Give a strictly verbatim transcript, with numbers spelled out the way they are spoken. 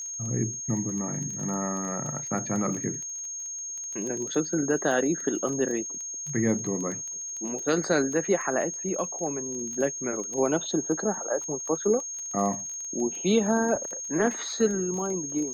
هايد نمبر ناين انا سمعت عنه قبل كده. المسلسل ده تعريف الاندر ريتد بجد والله. المسلسل ده فيه حلقات فيه اقوى من بلاك ميرور، هو نفس الفكره، حلقات منفصله اه وفيها نفس المايند جيم،